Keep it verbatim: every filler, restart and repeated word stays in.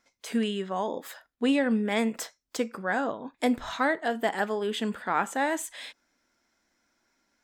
to evolve. We are meant to grow. And part of the evolution process